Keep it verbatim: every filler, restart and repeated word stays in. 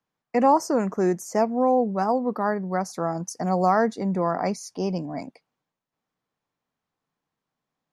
It also includes several well-regarded restaurants and a large indoor ice skating rink.